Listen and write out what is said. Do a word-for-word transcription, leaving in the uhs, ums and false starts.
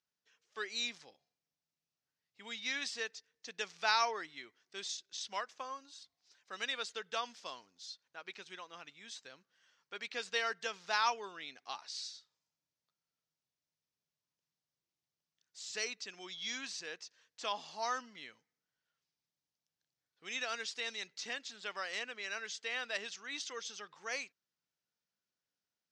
for evil. He will use it to devour you. Those smartphones, for many of us, they're dumb phones. Not because we don't know how to use them, but because they are devouring us. Satan will use it to harm you. We need to understand the intentions of our enemy and understand that his resources are great.